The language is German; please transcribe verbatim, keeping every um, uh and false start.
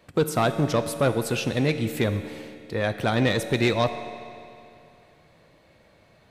bezahlten Jobs bei russischen Energiefirmen. Der kleine S P D-Ort